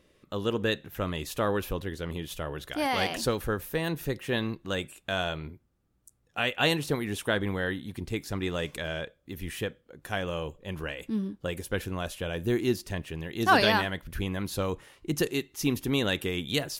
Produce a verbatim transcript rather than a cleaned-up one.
a little bit from a Star Wars filter because I'm a huge Star Wars guy. Yay. Like, so for fan fiction, like, um, I, I understand what you're describing where you can take somebody like, uh, if you ship Kylo and Rey, mm-hmm. like, especially in The Last Jedi, there is tension. There is oh, a dynamic yeah. between them. So it's a, it seems to me like a, yes,